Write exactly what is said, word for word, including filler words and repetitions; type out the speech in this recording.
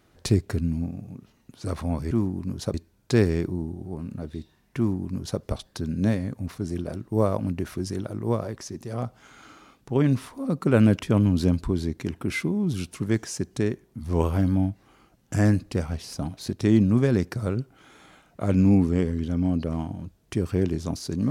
que nous avons tout, nous habitait, où on avait tout, nous appartenait, on faisait la loi, on défaisait la loi, et cetera. Pour une fois que la nature nous imposait quelque chose, je trouvais que c'était vraiment intéressant. C'était une nouvelle école, à nous évidemment d'en tirer les enseignements.